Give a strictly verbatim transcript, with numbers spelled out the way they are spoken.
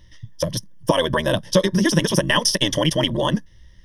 So I just thought I would bring that up. So it, here's the thing. This was announced in twenty twenty-one.